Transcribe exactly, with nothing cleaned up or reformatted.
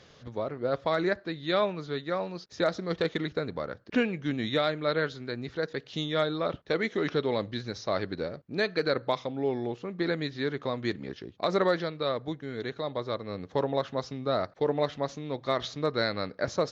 var və fəaliyyət də yalnız və yalnız siyasi möhtəkirlikdən ibarətdir. Bütün günü yayımlar ərzində nifrət və kin yayırlar. Təbii ki, ölkədə olan biznes sahibi də nə qədər baxımlı olsun, belə mediaya reklam verməyəcək. Azərbaycanda bugün reklam bazarının formalaşmasında, formalaşmasının o qarşısında dayanan əsas